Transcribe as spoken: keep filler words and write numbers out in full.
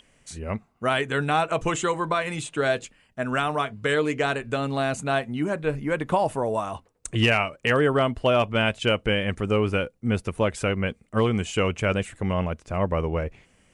Yeah. Right? They're not a pushover by any stretch, and Round Rock barely got it done last night, and you had to you had to call for a while. Yeah, area round playoff matchup, and for those that missed the flex segment early in the show, Chad, thanks for coming on Light the Tower, by the way.